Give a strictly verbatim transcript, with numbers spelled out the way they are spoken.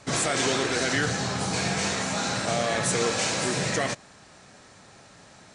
Decided to go a little bit heavier. Uh, so we dropped